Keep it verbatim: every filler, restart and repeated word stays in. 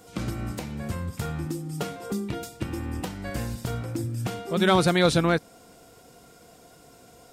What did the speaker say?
Continuamos, amigos, en nuestro